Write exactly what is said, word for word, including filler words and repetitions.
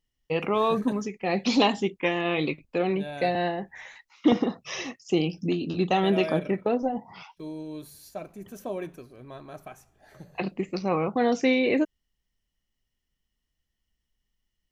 de rock, música clásica, Ya. electrónica. Sí, li- Pero a literalmente ver, cualquier cosa. tus artistas favoritos, pues, más, más fácil. Artistas ahora. Bueno, sí,